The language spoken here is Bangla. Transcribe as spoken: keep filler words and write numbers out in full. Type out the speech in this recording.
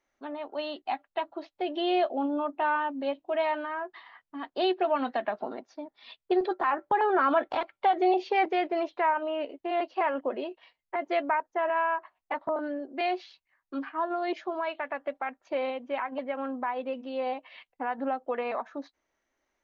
মানে ওই একটা খুঁজতে গিয়ে অন্যটা বের করে আনার আহ, এই প্রবণতাটা কমেছে। কিন্তু তারপরেও না, আমার একটা জিনিসে যে জিনিসটা আমি খে- খেয়াল করি, আহ, যে বাচ্চারা এখন বেশ ভালোই সময় কাটাতে পারছে। যে আগে যেমন বাইরে গিয়ে খেলাধুলা করে অসুস্থ